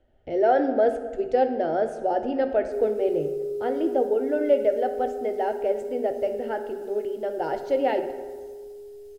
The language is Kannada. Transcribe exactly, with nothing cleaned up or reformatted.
ಎಲಾನ್ ಮಸ್ಕ್ ಟ್ವಿಟರ್ನ ಸ್ವಾಧೀನಪಡಿಸ್ಕೊಂಡ್ಮೇಲೆ ಅಲ್ಲಿದ್ದ ಒಳ್ಳೊಳ್ಳೆ ಡೆವಲಪರ್ಸ್ನೆಲ್ಲ ಕೆಲಸದಿಂದ ತೆಗೆದು ಹಾಕಿದ್ದು ನೋಡಿ ನಂಗೆ ಆಶ್ಚರ್ಯ ಆಯಿತು.